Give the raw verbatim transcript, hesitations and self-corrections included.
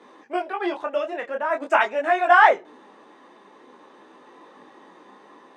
มึงก็ไปอยู่คอนโดที่ไหนก็ได้กูจ่ายเงินให้ก็ได้